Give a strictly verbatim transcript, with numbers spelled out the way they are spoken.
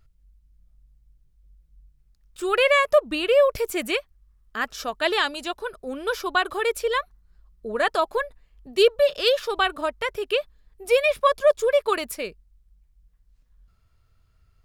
চোরেরা এত বেড়ে উঠেছে যে আজ সকালে আমি যখন অন্য শোবার ঘরে ছিলাম, ওরা তখন দিব্যি এই শোবার ঘরটা থেকে জিনিসপত্র চুরি করেছে!